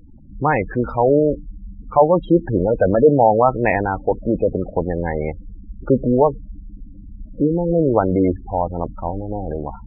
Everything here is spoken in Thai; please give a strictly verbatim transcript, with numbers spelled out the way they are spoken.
ไม่คือเขาเขาก็คิดถึงแต่ไม่ได้มองว่าในอนาคตกูจะเป็นคนยังไงคือกูว่ากูไม่ไม่มีวันดีพอสำหรับเขาแน่ๆเลยว่ะ